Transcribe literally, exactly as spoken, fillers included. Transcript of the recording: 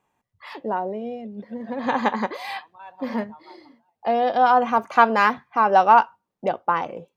ล้อเล่น เออ ๆ เอา ทำ ทำนะ ทำแล้วก็เดี๋ยวไป